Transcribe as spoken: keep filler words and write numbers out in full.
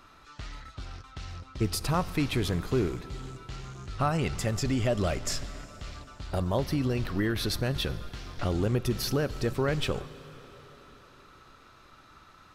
Its top features include high-intensity headlights, a multi-link rear suspension, a limited slip differential,